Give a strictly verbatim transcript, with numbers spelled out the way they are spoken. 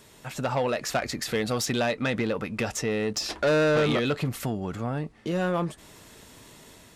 After the whole X Factor experience, obviously like maybe a little bit gutted, um, but you're looking forward, right? Yeah, I'm